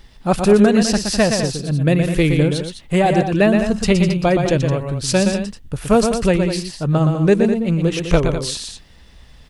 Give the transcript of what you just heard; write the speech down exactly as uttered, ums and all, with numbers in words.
After many successes and many failures, he had at length attained by general consent the first place among living English poets.